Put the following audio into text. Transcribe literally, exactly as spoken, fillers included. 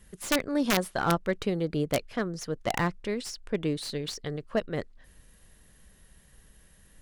It certainly has the opportunity that comes with the actors, producers, and equipment.